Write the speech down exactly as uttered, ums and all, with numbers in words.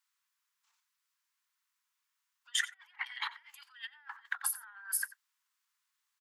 المشكلة دي الحاجات دي كلها بتأثر على